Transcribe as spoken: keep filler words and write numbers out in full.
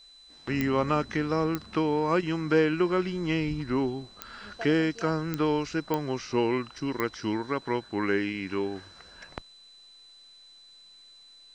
Arriba naquel alto hai un belo galiñeiro que cando se pon o sol churra churra pro poleiro.